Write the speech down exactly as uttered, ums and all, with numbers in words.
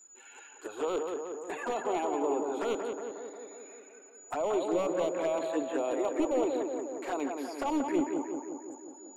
Dessert. Have a little dessert. I always love that passage. Uh, you know, people always kind of, some people